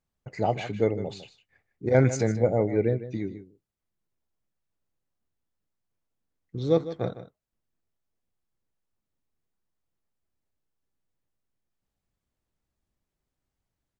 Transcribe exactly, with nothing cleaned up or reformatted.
ما تلعبش في الدوري المصري. يانسن بقى ويورنتي و... بالظبط. ف-